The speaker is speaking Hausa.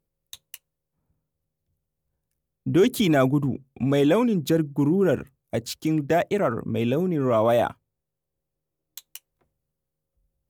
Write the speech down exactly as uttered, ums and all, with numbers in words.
Doki na gudu mai launin jar gururar a cikin da'irar mai launin rawaya.